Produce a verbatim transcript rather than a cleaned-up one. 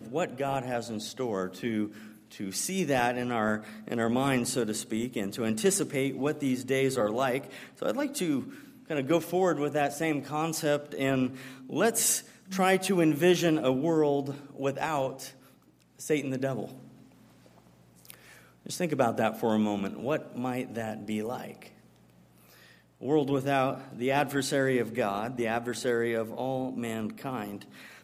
what God has in store, to to see that in our in our minds, so to speak, and to anticipate what these days are like. So I'd like to kind of go forward with that same concept, and let's try to envision a world without Satan the devil. Just think about that for a moment. What might that be like? A world without the adversary of God, the adversary of all mankind.